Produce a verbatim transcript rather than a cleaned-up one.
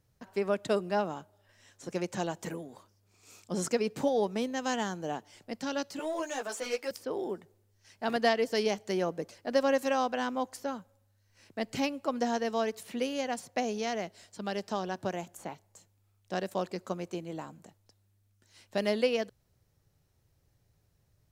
vi var tunga, va? Så ska vi tala tro. Och så ska vi påminna varandra. Men tala tro nu, vad säger Guds ord? Ja, men det här är så jättejobbigt. Ja, det var det för Abraham också. Men tänk om det hade varit flera spejare som hade talat på rätt sätt. Då hade folket kommit in i landet. För när led